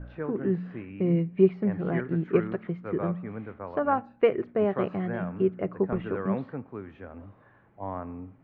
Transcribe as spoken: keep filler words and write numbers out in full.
virksomheder i efterkrigstiden, så var fællesbagerierne et af kooperationens